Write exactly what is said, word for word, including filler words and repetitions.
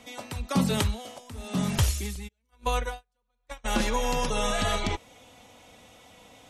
Nunca se mudan, y si me emborracho, que me ayuden.